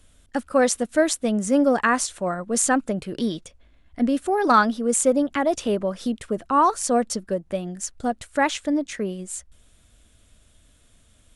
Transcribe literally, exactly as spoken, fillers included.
Of course, the first thing Zingle asked for was something to eat, and before long he was sitting at a table heaped with all sorts of good things plucked fresh from the trees.